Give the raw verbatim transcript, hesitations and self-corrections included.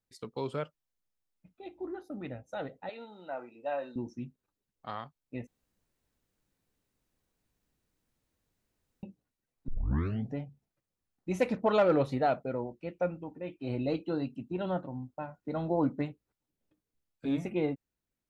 ¿Esto puedo usar? Es que es curioso, mira, ¿sabes? Hay una habilidad de Luffy Ah. que es dice que es por la velocidad, pero ¿qué tanto cree que es el hecho de que tira una trompa, tira un golpe, que Sí. dice que